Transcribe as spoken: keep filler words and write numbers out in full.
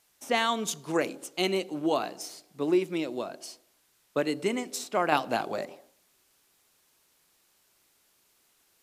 sounds great, and it was. Believe me, it was. But it didn't start out that way.